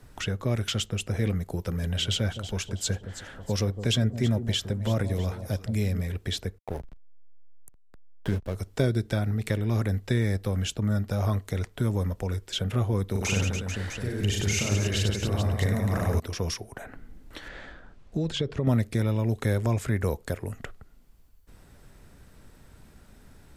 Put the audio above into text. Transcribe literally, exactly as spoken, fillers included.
kahdeksastoista helmikuuta mennessä sähköpostitse osoitteeseen tino piste varjola ät gmail piste com. Työpaikat täytetään, mikäli Lahden T E-toimisto myöntää hankkeelle työvoimapoliittisen rahoituksen ja yhdistyshankkeen rahoitusosuuden. Uutiset romanikielellä lukee Walfrid Åkerlund.